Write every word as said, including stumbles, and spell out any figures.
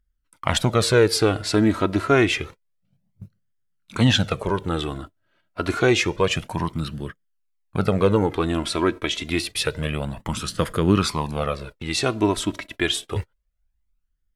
А что касается самих отдыхающих, конечно, это курортная зона. Отдыхающие уплачивают курортный сбор. В этом году мы планируем собрать почти двести пятьдесят миллионов, потому что ставка выросла в два раза. пятьдесят было в сутки, теперь сто.